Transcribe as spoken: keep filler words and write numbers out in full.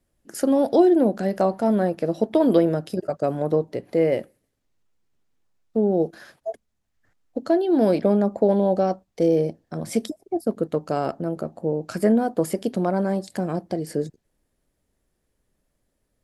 そのオイルのおかげかわかんないけど、ほとんど今、嗅覚が戻ってて、そう、他にもいろんな効能があって、あの咳喘息とか、なんかこう、風邪の後、咳止まらない期間あったりする。